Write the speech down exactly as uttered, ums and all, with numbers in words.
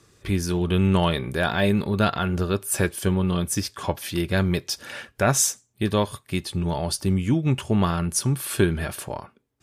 Episode neun, der ein oder andere Z fünfundneunzig Kopfjäger mit. Das jedoch geht nur aus dem Jugendroman zum Film hervor.